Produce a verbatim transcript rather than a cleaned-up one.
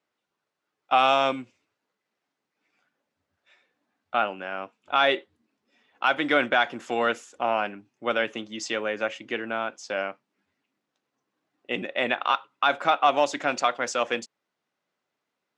Um, I don't know. I, I've been going back and forth on whether I think U C L A is actually good or not. So, and and I, I've I've also kind of talked myself into